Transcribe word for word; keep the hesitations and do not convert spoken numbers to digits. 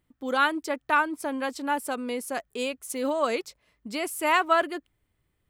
पुरान चट्टान संरचना सभमे सँ एक सेहो अछि जे सए वर्ग